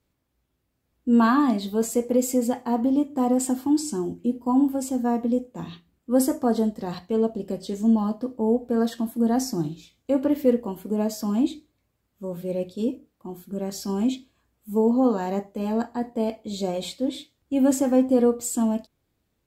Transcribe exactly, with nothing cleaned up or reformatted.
Mas você precisa habilitar essa função. E como você vai habilitar? Você pode entrar pelo aplicativo Moto ou pelas configurações. Eu prefiro configurações, vou ver aqui, configurações, vou rolar a tela até gestos e você vai ter a opção aqui